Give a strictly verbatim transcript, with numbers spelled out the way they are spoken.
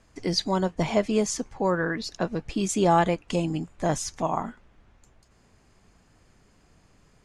is one of the heaviest supporters of episodic gaming thus far.